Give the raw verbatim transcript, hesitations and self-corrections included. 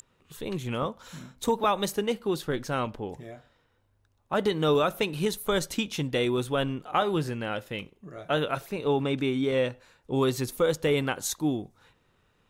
things, you know. Mm. Talk about Mister Nichols, for example. Yeah. I didn't know. I think his first teaching day was when I was in there, I think. Right. I, I think, or maybe a year, or it was his first day in that school.